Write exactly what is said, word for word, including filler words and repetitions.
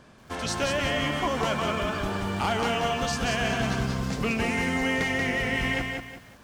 To stay forever, I will understand, believe me.